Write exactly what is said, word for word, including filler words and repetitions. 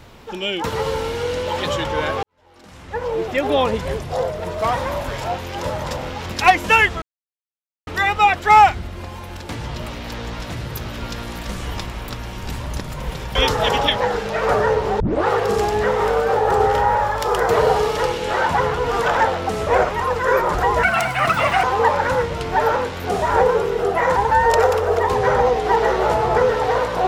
The move. Get you do it. He's still going. He's, he's fine. Hey, Steve! Grab my truck! Be careful.